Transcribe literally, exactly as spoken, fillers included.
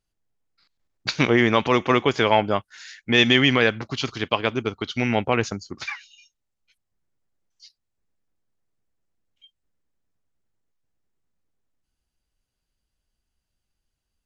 Oui, oui, non, pour le, pour le coup, c'est vraiment bien. Mais, mais oui, moi, il y a beaucoup de choses que j'ai pas regardées parce que tout le monde m'en parle et ça me saoule.